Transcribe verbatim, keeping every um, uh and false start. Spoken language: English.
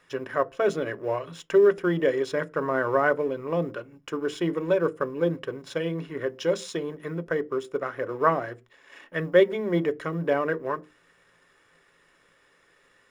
and how pleasant it was, two or three days after my arrival in London, to receive a letter from Linton saying he had just seen in the papers that I had arrived, and begging me to come down at once.